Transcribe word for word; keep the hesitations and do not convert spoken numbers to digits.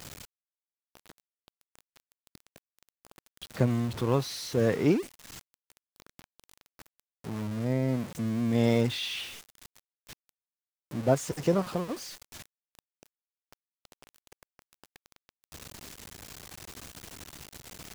كان تراث ايه؟ ماشي، بس كده خلاص.